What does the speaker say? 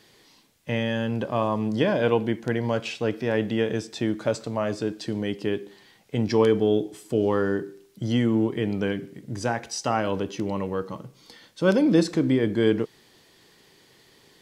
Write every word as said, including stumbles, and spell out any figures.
And um, yeah, it'll be pretty much like the idea is to customize it to make it enjoyable for you in the exact style that you want to work on. So I think this could be a good